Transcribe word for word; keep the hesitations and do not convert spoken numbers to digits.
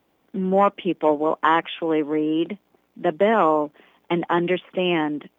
more people will actually read the bill and understand